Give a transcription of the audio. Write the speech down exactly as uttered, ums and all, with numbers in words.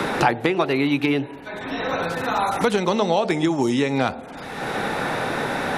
提俾我哋嘅意見。不盡講到我一定要回應啊！